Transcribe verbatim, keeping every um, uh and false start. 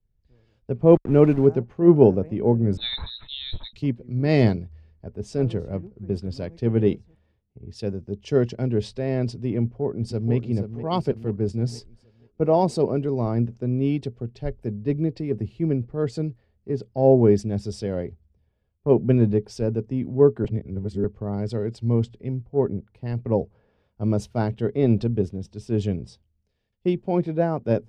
The Pope noted with approval that the organization keep man at the center of business activity. He said that the Church understands the importance of making a profit for business, but also underlined that the need to protect the dignity of the human person is always necessary. Pope Benedict said that the workers in the Visor Prize are its most important capital and must factor into business decisions. He pointed out that